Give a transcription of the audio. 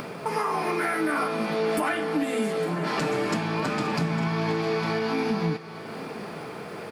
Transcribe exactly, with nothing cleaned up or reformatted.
Come on and uh, bite me.